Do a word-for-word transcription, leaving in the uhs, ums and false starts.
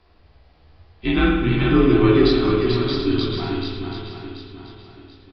Era el primero de varias cabezas de los mares.